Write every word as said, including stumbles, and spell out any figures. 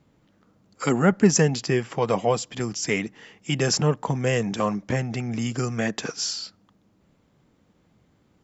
A representative for the hospital said it does not comment on pending legal matters.